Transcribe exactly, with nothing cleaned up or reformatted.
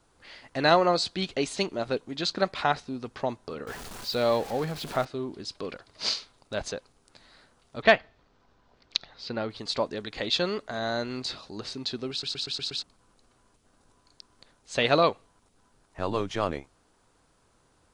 And now when I speak async method, we're just going to pass through the prompt builder. So all we have to pass through is builder. That's it. Okay. So now we can start the application and listen to the... Say hello. Hello, Johnny.